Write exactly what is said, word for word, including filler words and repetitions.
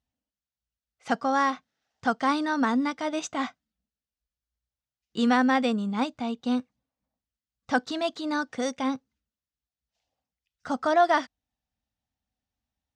そこは都会の真ん中でした。今までにない体験、ときめきの空間、心が